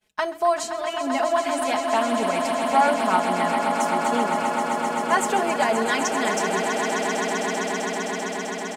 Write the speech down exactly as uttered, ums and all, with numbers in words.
Unfortunately, no one has yet found a way to throw carbon nanobots routinely. Pastor, who died in nineteen ninety-nine